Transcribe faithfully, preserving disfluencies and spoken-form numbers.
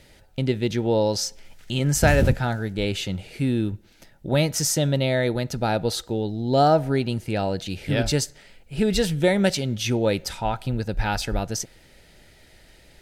individuals inside of the congregation who went to seminary, went to Bible school, love reading theology, who yeah. would just, he would just very much enjoy talking with a pastor about this.